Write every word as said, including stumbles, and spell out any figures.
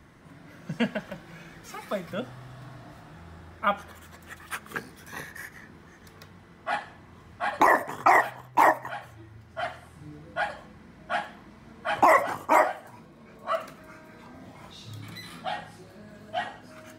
Siapa itu? Up.